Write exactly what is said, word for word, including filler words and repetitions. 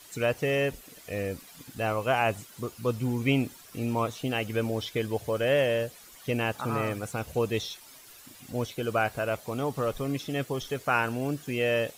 صورت در واقع از با دوربین این ماشین اگه به مشکل بخوره که نتونه آه. مثلا خودش مشکل رو برطرف کنه، اپراتور میشینه پشت فرمون توی